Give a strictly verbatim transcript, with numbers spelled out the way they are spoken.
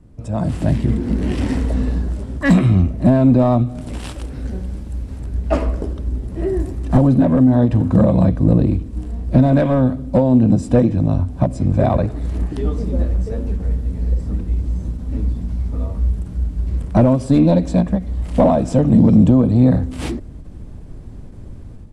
Time, thank you. And um, I was never married to a girl like Lily, and I never owned an estate in the Hudson Valley. You don't seem that eccentric or anything in some of these things you put on. I don't seem that eccentric? Well, I certainly wouldn't do it here.